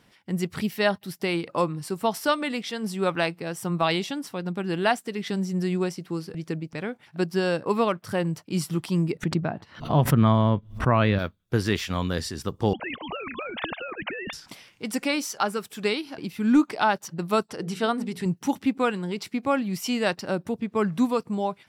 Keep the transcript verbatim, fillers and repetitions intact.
and they prefer to stay home. So for some elections, you have like uh, some variations. For example, the last elections in the U S, it was a little bit better, but the overall trend is looking pretty bad. Often our prior position on this is that poor people It's the case as of today. If you look at the vote difference between poor people and rich people, you see that uh, poor people do vote more